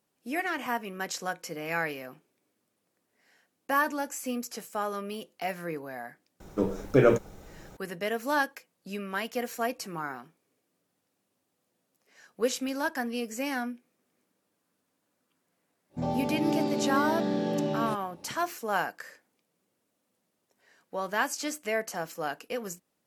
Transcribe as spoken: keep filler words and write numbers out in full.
You're not having much luck today, are you? Bad luck seems to follow me everywhere. No, pero... With a bit of luck, you might get a flight tomorrow. Wish me luck on the exam. You didn't get the job? Oh, tough luck. Well, that's just their tough luck. It was